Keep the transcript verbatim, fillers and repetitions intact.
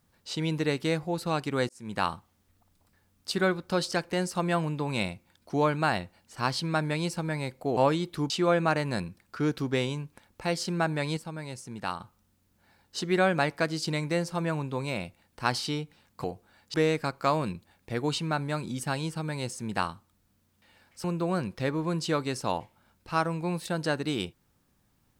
시민들에게 호소하기로 했습니다. 칠월부터 시작된 서명운동에 구월 말 사십만 명이 서명했고 거의 두 시월 말에는 그 두 배인 팔십만 명이 서명했습니다. 십일월 말까지 진행된 서명운동에 다시 그 십 배에 가까운 백오십만 명 이상이 서명했습니다. 운동은 대부분 지역에서 파룬궁 수련자들이